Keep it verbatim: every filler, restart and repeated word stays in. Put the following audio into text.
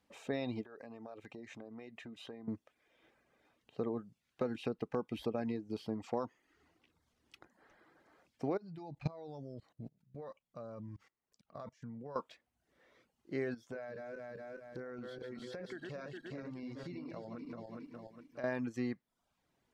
fan heater and a modification I made to same so that it would better set the purpose that I needed this thing for. The way the dual power level um, option worked is that uh, there's a center tach and the heating element, and the